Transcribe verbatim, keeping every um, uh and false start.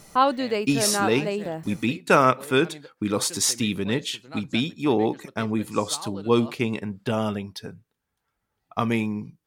How do they turn Eastleigh, out later? We beat Dartford, we lost to Stevenage, we beat York, and we've lost to Woking and Darlington. I mean,